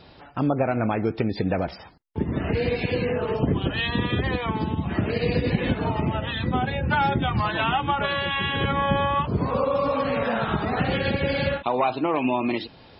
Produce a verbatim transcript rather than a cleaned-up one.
amma gara namaayyootti isin dabarsa. Hawaasni Oromoo